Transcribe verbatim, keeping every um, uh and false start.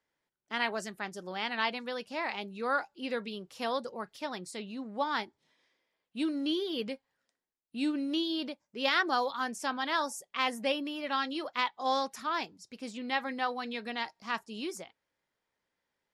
And I wasn't friends with Luann, and I didn't really care. And you're either being killed or killing. So you want, you need, you need the ammo on someone else as they need it on you at all times, because you never know when you're going to have to use it.